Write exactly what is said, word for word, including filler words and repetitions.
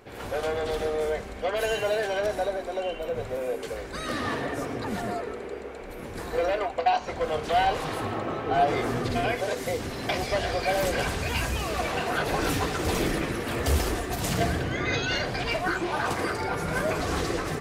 Le dan un básico normal. Ahí. Un básico cada vez.